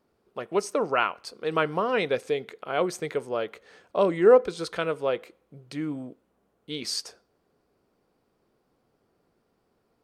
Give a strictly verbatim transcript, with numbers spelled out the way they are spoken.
like, what's the route? In my mind, I think, I always think of like, oh, Europe is just kind of like due east.